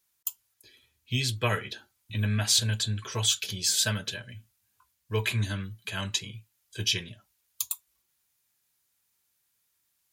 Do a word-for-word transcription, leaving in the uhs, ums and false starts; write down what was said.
He is buried in the Massanutten Cross Keys Cemetery, Rockingham County, Virginia.